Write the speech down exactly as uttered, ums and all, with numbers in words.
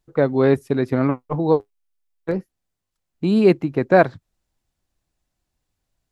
que hago es seleccionar los jugadores y etiquetar.